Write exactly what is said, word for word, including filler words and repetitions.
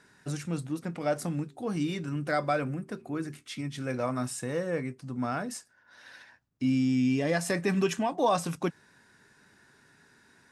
As últimas duas temporadas são muito corridas, não trabalha muita coisa que tinha de legal na série e tudo mais. E aí a série terminou tipo uma bosta, ficou